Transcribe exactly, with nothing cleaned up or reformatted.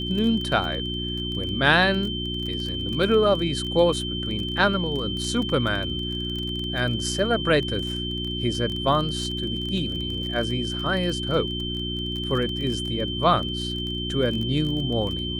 noontide, when man is in the middle of his course between animal and Superman, and celebrateth his advance to the evening as his highest hope, for it is the advance to a new morning.